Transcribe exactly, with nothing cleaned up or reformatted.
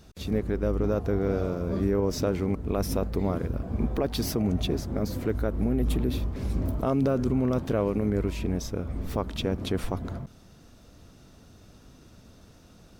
Cine credea vreodată că eu o să ajung la satul mare? Da. Îmi place să muncesc, am suflecat mânecile și am dat drumul la treabă. Nu mi-e rușine să fac ceea ce fac.